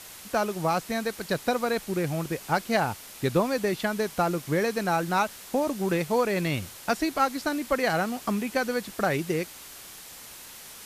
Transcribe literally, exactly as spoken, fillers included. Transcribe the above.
ਤਾਲੁਕ ਵਾਸਤਿਆਂ ਦੇ ਪਝੱਤਰ ਵਰੇ ਪੂਰੇ ਹੋਣ ਤੇ ਆਖਿਆ ਕਿ ਦੋਵੇਂ ਦੇਸ਼ਾਂ ਦੇ ਤਾਲੁਕ ਵੇਲੇ ਦੇ ਨਾਲ ਨਾਲ ਹੋਰ ਗੂੜੇ ਹੋ ਰਹੇ ਨੇ। ਅਸੀਂ ਪਾਕਿਸਤਾਨੀ ਪੜਿਆਰਾਂ ਨੂੰ ਅਮਰੀਕਾ ਦੇ ਵਿੱਚ ਪੜ੍ਹਾਈ ਦੇ